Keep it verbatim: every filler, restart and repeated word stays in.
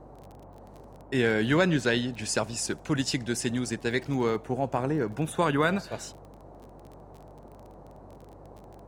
Et euh, Yohann Usaï du service politique de CNews est avec nous euh, pour en parler. Bonsoir Yohann. Bonsoir.